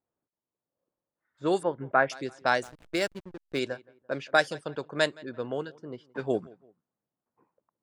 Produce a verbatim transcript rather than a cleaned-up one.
So wurden beispielsweise schwerwiegende Fehler beim Speichern von Dokumenten über Monate nicht behoben.